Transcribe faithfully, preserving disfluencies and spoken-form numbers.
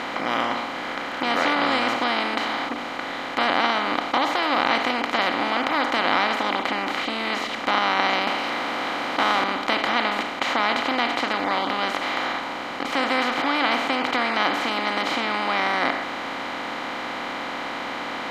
well, yeah, it's not really explained. But um, also, I think that one part that I was a little confused by, um, that kind of tried to connect to the world was, so there's a point, I think, during that scene in the tomb where